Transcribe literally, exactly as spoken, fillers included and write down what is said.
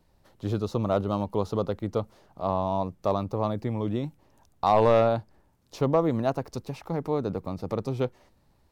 Čiže to som rád, že mám okolo seba takýto uh, talentovaný tým ľudí. Ale čo baví mňa, tak to ťažko aj povedať dokonca, pretože